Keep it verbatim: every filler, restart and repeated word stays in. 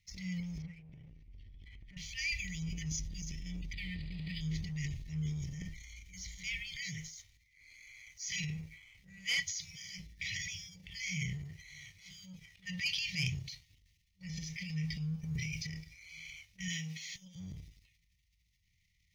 The flavouring that's using current developed banana is very nice. So that's my cunning plan for the big event Missus Colour Coordinator. Now for